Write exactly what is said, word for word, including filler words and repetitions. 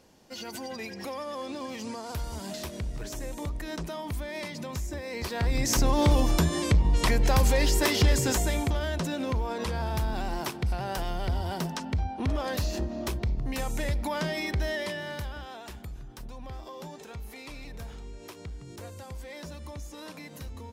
Já vou ligando nos mares. Percebo que talvez não seja isso, que talvez seja esse semblante no olhar, mas me apego à ideia de uma outra vida, pra talvez eu conseguir te